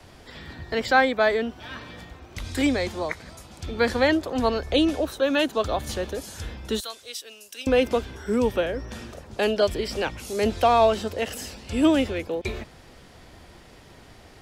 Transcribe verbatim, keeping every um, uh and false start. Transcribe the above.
En ik sta hier bij een drie meter bak. Ik ben gewend om van een één of twee meter bak af te zetten. Dus dan is een drie meter bak heel ver. En dat is, nou, mentaal is dat echt heel ingewikkeld.